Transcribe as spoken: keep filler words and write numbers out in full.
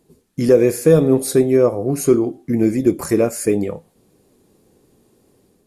Il avait fait à monseigneur Rousselot une vie de prélat feignant.